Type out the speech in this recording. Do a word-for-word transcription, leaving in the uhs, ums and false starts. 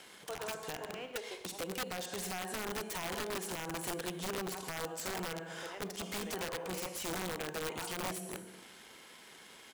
Ich denke beispielsweise an die Teilung des Landes in regierungstreue Zonen und Gebiete der Opposition oder der Islamisten.